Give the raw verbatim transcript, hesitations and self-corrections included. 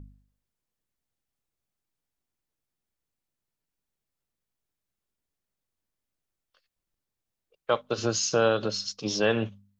Ich glaube, das ist, äh, das ist die Zen.